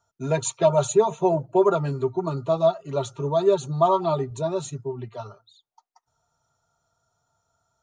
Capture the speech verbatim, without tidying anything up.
L'excavació fou pobrament documentada i les troballes mal analitzades i publicades.